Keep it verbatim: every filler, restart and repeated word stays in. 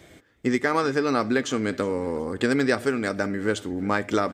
Ειδικά άμα δεν θέλω να μπλέξω με το... και δεν με ενδιαφέρουν οι ανταμοιβές του MyClub